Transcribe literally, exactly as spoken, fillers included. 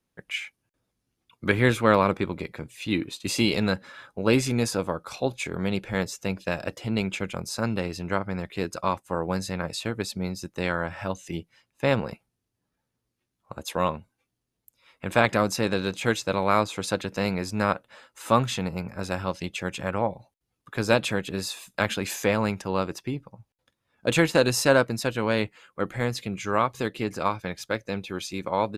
But here's where a lot of people get confused. You see, in the laziness of our culture, many parents think that attending church on Sundays and dropping their kids off for a Wednesday night service means that they are a healthy family. Well, that's wrong. In fact, I would say that a church that allows for such a thing is not functioning as a healthy church at all, because that church is actually failing to love its people. A church that is set up in such a way where parents can drop their kids off and expect them to receive all the